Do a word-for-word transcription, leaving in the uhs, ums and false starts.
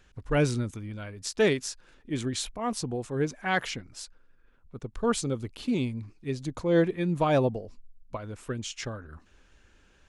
The President of the United States is responsible for his actions, but the person of the king is declared inviolable by the French Charter.